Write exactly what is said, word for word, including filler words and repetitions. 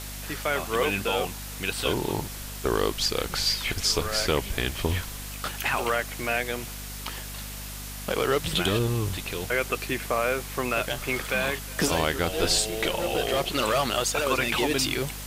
T five oh, rope though. Me to oh, the rope sucks. It's like so painful. Ow. Wrecked Magnum. Wait, what rope did you get to kill? I got the T five from that okay. pink bag. Oh, I got the skull. That dropped in the realm and I said I was gonna give it to you.